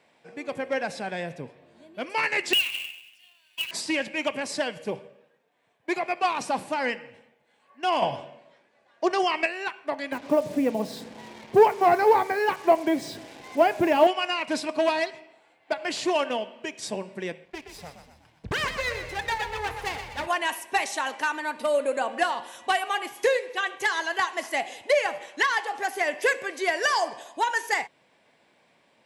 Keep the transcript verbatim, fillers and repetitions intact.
Big up your brother side here too. The manager stage, big up yourself too. Big up the boss of foreign. No. You don't want me locked down in that club famous. Portmore, you don't want me locked down this. Why play a woman artist look a while? But me sure no big sound play a big sound. That one is special, coming on to the dub, no. But your money stink and tall, and that me say. Dave, large up yourself, Triple J, loud. What me say?